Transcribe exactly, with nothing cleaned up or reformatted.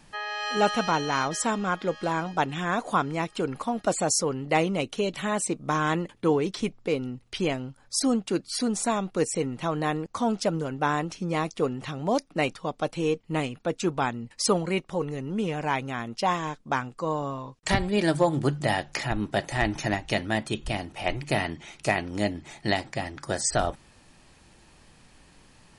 รัฐบาลลาวสามารถลบล้างปัญหาความยากจนของประชาชนได้ในเขตห้าสิบบ้านโดยคิดเป็นเพียง ศูนย์จุดศูนย์สามเปอร์เซ็นต์ เท่านั้นของจำนวนบ้านที่ยากจนทั้งหมดในทั่วประเทศในปัจจุบันส่งฤทธิ์ผลเงินมีรายงานจากบางกอกท่านวิรวงศ์บุตรดาคำประธานคณะกรรมาธิการแผนการการเงินและการตรวจสอบ